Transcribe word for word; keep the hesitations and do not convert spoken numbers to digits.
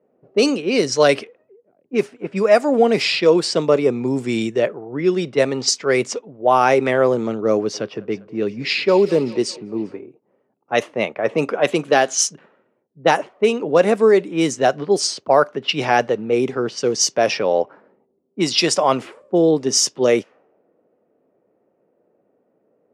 Thing is, like, if if you ever want to show somebody a movie that really demonstrates why Marilyn Monroe was such a big deal, you show them this movie. I think. I think I think that's that thing, whatever it is, that little spark that she had that made her so special is just on full display.